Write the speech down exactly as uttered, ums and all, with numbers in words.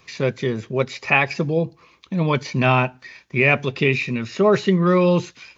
such as what's taxable and what's not, the application of sourcing rules,